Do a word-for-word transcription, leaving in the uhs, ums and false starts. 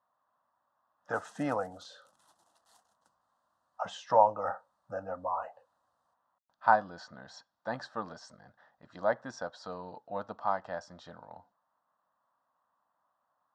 their feelings are stronger than their mind. Hi, listeners. Thanks for listening. If you like this episode or the podcast in general,